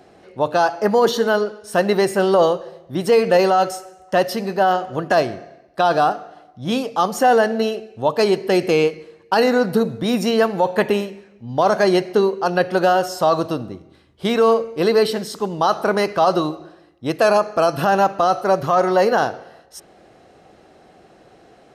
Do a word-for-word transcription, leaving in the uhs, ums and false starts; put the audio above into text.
ఒక ఎమోషనల్ సన్నివేశంలో విజయ్ డైలాగ్స్ టచింగ్గా ఉంటాయి. కాగా ఈ అంశాలన్నీ ఒక ఎత్తైతే అనిరుద్ధ్ బీజిఎం ఒక్కటి మరొక ఎత్తు అన్నట్లుగా సాగుతుంది. హీరో ఎలివేషన్స్కు మాత్రమే కాదు, ఇతర ప్రధాన పాత్రధారులైన